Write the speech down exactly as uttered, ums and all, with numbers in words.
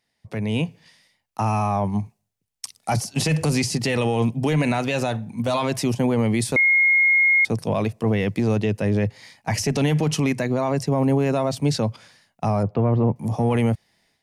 A, a všetko zistíte, lebo budeme nadviazať, veľa vecí už nebudeme vysvetľovali v prvej epizóde, takže ak ste to nepočuli, tak veľa vecí vám nebude dávať smysl. Ale to vám hovoríme